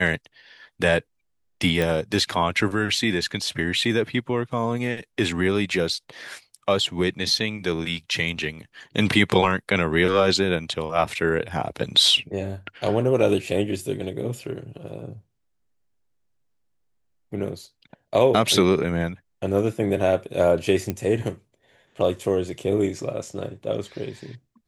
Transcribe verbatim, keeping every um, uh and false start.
apparent that the uh, this controversy, this conspiracy that people are calling it, is really just us witnessing the league changing, and people aren't going to realize it until after it happens. Yeah. I wonder what other changes they're gonna go through. Uh, who knows? Oh, and Absolutely, man. another thing that happened, uh, Jason Tatum probably tore his Achilles last night. That was crazy.